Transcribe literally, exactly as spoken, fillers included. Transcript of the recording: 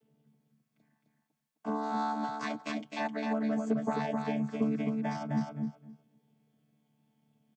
I think everyone was surprised, including them.